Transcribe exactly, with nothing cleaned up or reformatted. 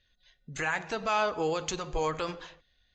Drag the bar over to the bottom